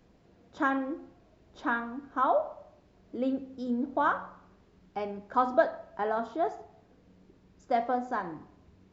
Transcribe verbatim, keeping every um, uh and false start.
Chan Chang How Linn In Hua and Cuthbert Aloysius Shepherdson